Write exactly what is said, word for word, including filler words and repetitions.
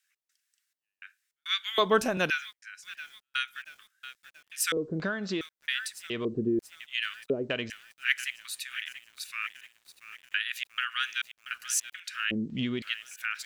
We'll pretend that doesn't exist. So concurrency is a way to be able to do, you know, like that example, x equals two and x equals five. If you want to run them at the same time, you would get fast